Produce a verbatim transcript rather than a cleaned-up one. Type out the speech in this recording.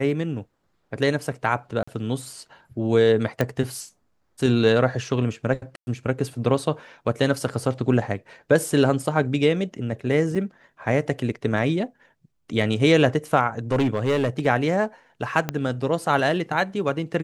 جاي منه. هتلاقي نفسك تعبت بقى في النص، ومحتاج تفصل، رايح الشغل مش مركز مش مركز في الدراسة، وهتلاقي نفسك خسرت كل حاجة. بس اللي هنصحك بيه جامد انك لازم حياتك الاجتماعية، يعني هي اللي هتدفع الضريبة، هي اللي هتيجي عليها لحد ما الدراسة على الأقل تعدي، وبعدين ترجع